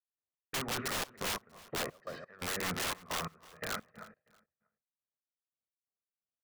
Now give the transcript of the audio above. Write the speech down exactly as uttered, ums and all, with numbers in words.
We were dropping off in flights and laying down on the sand.